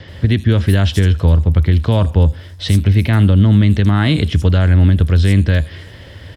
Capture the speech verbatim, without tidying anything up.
per di più affidarsi al corpo, perché il corpo, semplificando, non mente mai e ci può dare nel momento presente